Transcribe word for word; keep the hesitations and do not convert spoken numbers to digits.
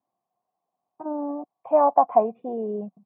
Ừm, theo ta thấy thì